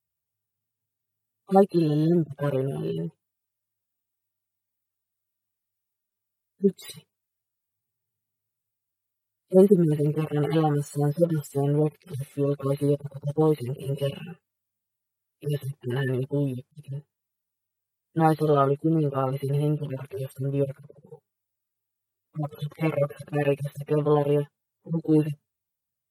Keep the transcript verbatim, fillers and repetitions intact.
Kaikille lempitarinoille. Yksi. Ensimmäisen kerran elämässään Sebastian Radcliffe julkaisi jotakuta toisenkin kerran. Ja sitten hän jo tuijottikin. Naisella oli kuninkaallisin henkilöarkioston virkapuu. Maksut kerrokset värikästä kevlaria, lukuiset